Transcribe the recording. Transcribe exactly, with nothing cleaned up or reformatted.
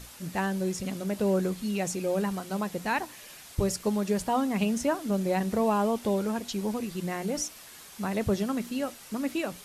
pintando, diseñando metodologías y luego las mando a maquetar, pues como yo he estado en agencia donde han robado todos los archivos originales, ¿vale? Pues yo no me fío, no me fío.